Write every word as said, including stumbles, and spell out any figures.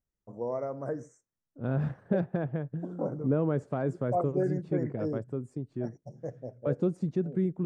Agora, mas quando Não, mas faz, faz todo fazer sentido, cara. entender. Faz todo sentido. Faz todo sentido, porque,